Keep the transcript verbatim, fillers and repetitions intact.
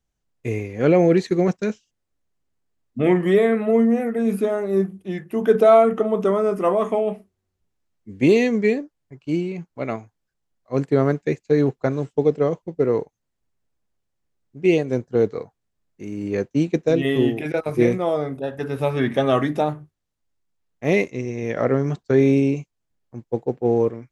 Eh, hola Mauricio, ¿cómo estás? Muy bien, muy bien, Cristian. ¿Y, y tú qué tal? ¿Cómo te va en el trabajo? Bien, bien. Aquí, bueno, últimamente estoy buscando un poco de trabajo, pero bien dentro de todo. ¿Y a ti qué tal? ¿Y qué ¿Tú estás qué? haciendo? ¿En ¿Qué, a qué te estás dedicando ahorita? Eh, eh, ahora mismo estoy un poco por